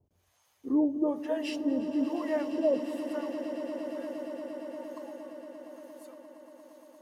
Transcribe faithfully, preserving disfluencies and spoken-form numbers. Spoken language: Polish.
Równocześnie wiruje moc